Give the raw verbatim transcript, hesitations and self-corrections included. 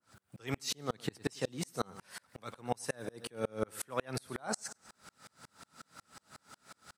Dream Team qui est spécialiste. On va commencer avec euh, Florian Soulas.